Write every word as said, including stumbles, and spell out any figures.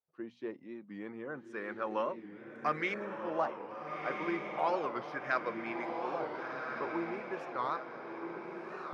Appreciate you being here and saying hello. A meaningful life. I believe all of us should have a meaningful life, but we need to stop